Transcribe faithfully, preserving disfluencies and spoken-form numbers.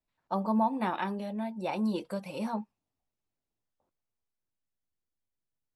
Ông có món nào ăn cho nó giải nhiệt cơ thể không?